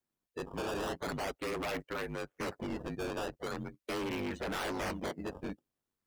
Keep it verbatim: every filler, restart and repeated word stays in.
It's really talking about gay rights during the fifties and gay rights during the eighties, and I love that. This is